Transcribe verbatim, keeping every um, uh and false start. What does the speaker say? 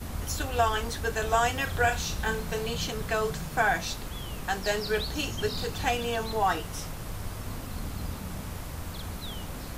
sew lines with a liner brush and Venetian gold first, and then repeat with titanium white.